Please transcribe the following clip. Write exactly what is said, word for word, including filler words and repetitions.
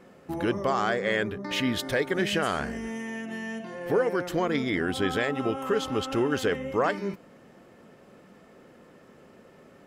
Goodbye and She's Taken a Shine. For over twenty years, his annual Christmas tours have brightened